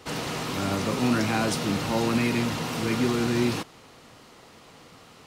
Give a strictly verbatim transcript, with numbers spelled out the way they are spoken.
Uh, the owner has been pollinating regularly.